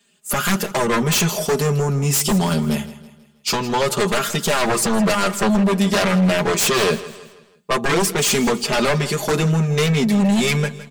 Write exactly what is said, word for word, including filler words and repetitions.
فقط آرامش خودمون نیست که مهمه، چون ما تا وقتی که حواسمون به حرفمون به دیگران نباشه و باعث بشیم با کلامی که خودمون نمیدونیم